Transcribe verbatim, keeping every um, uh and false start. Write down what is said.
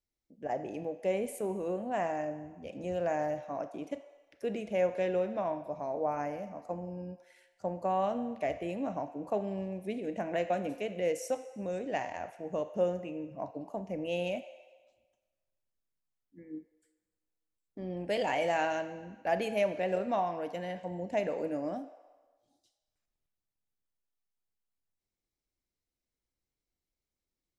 lại bị một cái xu hướng là dạng như là họ chỉ thích cứ đi theo cái lối mòn của họ hoài ấy. Họ không không có cải tiến, mà họ cũng không, ví dụ thằng đây có những cái đề xuất mới lạ phù hợp hơn thì họ cũng không thèm nghe ấy. Ừ. Ừ, với lại là đã đi theo một cái lối mòn rồi cho nên không muốn thay đổi nữa.